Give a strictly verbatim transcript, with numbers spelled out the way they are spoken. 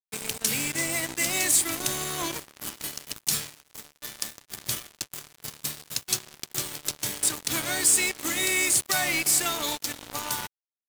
leaving this room. So mercy breeze breaks open wide.